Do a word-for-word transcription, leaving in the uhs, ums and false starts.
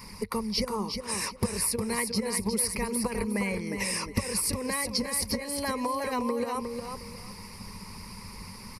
Com jo, personatges buscant vermell, personatges fent l'amor amb l'home.